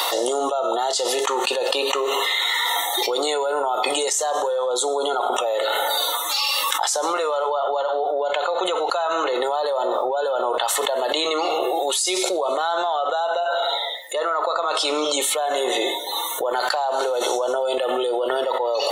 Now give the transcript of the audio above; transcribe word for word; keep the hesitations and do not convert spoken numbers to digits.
nyumba, mnaacha vitu kila kitu. Wenyewe wao unawapigia hesabu ya wazungu wenyewe wanakupa hela. Asa mle watakao kuja kukaa mle ni wale wale wanaotafuta madini usiku, wa mama wa baba. Yaani wanakuwa kama kimji fulani hivi. Wanakaa mle, wanaoenda mle, wanaoenda kwa